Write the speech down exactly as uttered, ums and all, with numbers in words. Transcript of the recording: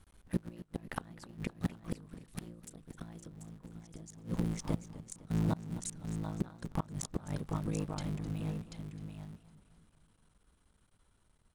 Her great dark eyes were gliding over the fields like the eyes of one who is desolate, who is desolate, unloved, unloved, the promised bride, the bride, tender man, tender man.